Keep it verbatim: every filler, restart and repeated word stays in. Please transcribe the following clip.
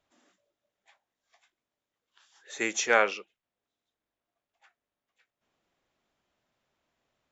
сейчас же